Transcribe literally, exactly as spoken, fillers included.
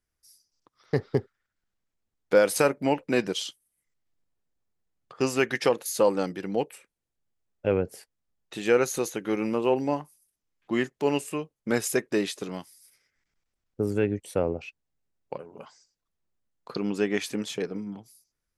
Berserk mod nedir? Hız ve güç artışı sağlayan bir mod. Evet. Ticaret sırasında görünmez olma. Guild bonusu. Meslek değiştirme. Hız ve güç sağlar. Vay be. Kırmızıya geçtiğimiz şey değil mi bu?